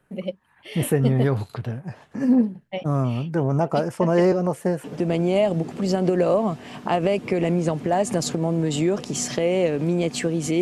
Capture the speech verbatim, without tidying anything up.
で、偽ニューヨークで。はい。うん、でもなんか、その映画の制作、de manière beaucoup plus indolore, avec la mise en place d'instruments de mesure qui seraient miniaturisés